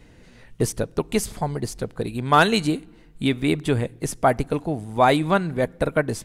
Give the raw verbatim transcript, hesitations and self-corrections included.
Disturb, तो किस form में डिस्टर्ब करेगी? मान लीजिए ये वेव जो है इस पार्टिकल को वाई वन वेक्टर का